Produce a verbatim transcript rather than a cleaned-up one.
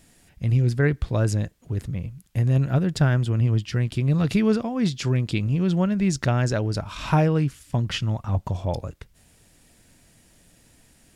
And he was very pleasant with me. And then other times when he was drinking, and look, he was always drinking. He was one of these guys that was a highly functional alcoholic.